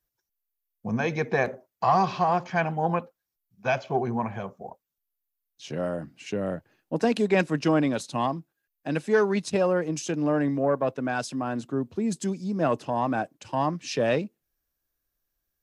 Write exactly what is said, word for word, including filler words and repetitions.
When they get that aha kind of moment, that's what we want to have for them. Sure, sure. Well, thank you again for joining us, Tom. And if you're a retailer interested in learning more about the Masterminds Group, please do email Tom at Tom Shea